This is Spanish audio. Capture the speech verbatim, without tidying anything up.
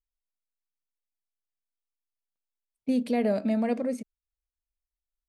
Sí, claro, me muero por visitar.